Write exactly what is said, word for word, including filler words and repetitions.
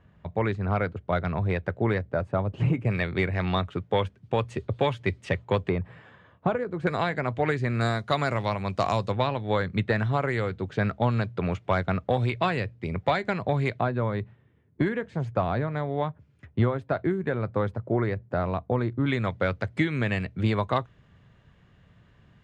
poliisin harjoituspaikan ohi, että kuljettajat saavat liikennevirhemaksut post, posti, postitse kotiin. Harjoituksen aikana poliisin kameravalvonta-auto valvoi, miten harjoituksen onnettomuuspaikan ohi ajettiin. Paikan ohi ajoi yhdeksänsataa ajoneuvoa, joista yksitoista kuljettajalla oli ylinopeutta kymmenen kaksikymmentä